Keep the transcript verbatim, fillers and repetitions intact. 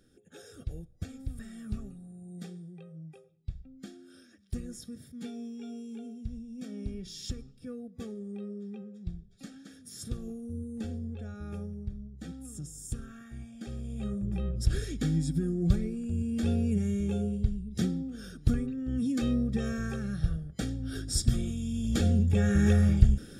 Oh, big Pharaoh, dance with me, shake your bones, slow down, it's a silence. He's been waiting to bring you down, snake eye.